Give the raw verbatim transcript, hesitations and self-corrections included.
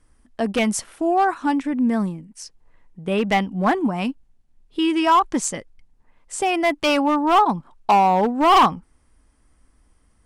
Against four hundred millions, they bent one way, he the opposite, saying that they were wrong, all wrong.